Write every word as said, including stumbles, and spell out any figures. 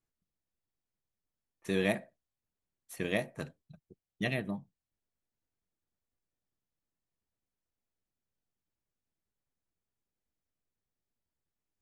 C'est vrai, c'est vrai, t'as bien raison.